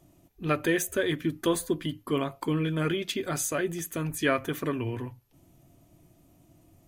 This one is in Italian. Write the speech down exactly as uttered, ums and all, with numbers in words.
La testa è piuttosto piccola, con le narici assai distanziate fra loro.